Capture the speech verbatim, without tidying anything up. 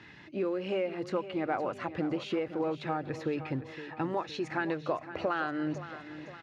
You'll hear her talking about what's happened this year for World Childless Week and, and what she's kind of got planned.